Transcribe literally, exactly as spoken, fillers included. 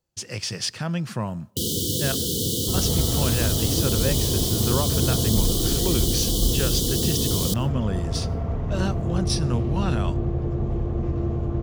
is excess coming from? Now, it must be pointed out these sort of excesses are often nothing more than flukes, just statistical anomalies. But once in a while,